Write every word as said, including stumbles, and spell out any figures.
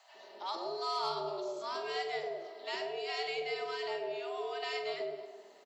الله الصمد لم يلد ولم يولد